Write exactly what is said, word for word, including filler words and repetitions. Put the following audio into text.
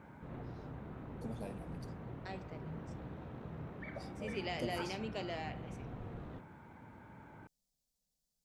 ¿Cómo es la dinámica? Ahí está el inicio. Sí, sí, la, la dinámica la, la